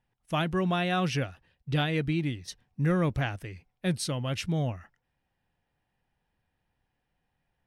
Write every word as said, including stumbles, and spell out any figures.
fibromyalgia, diabetes, neuropathy, and so much more.